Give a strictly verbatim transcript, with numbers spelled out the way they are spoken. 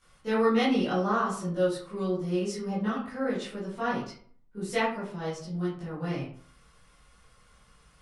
There were many, alas, in those cruel days who had not courage for the fight, who sacrificed and went their way.